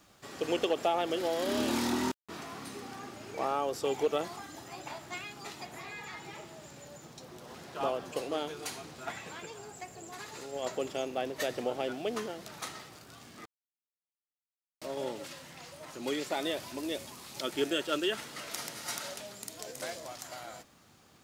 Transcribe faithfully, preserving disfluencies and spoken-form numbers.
tôi muốn tôi còn tao hay mấy món. Wow, so good đấy. Rồi trộn ba. Wow, con chan đây nó ra cho một hai mấy. Oh, cho mỗi những sản nè, mắc nè. Ở kiếm thì cho ăn đấy nhá.